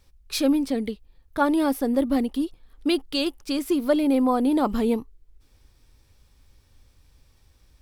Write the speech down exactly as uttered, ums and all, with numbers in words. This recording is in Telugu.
క్షమించండి, కానీ ఆ సందర్భానికి మీకు కేక్ చేసి ఇవ్వలేనేమో అని నా భయం.